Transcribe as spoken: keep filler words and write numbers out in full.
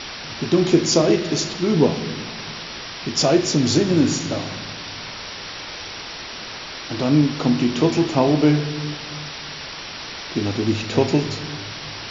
Die dunkle Zeit ist rüber. Die Zeit zum Singen ist da. Und dann kommt die Turteltaube, die natürlich turtelt